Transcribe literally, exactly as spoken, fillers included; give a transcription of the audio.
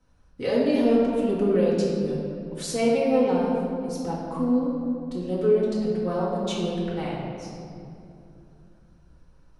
The only hope of liberating you, of saving your life, is by cool, deliberate, and well-matured plans.